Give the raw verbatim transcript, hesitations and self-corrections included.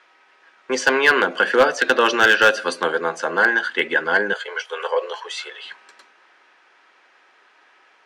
Несомненно, профилактика должна лежать в основе национальных, региональных и международных усилий.